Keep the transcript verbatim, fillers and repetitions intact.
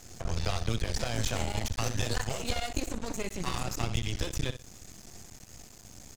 Oh, da, du-te, stai așa. La, e chestia un pic sensibil. Abilitățile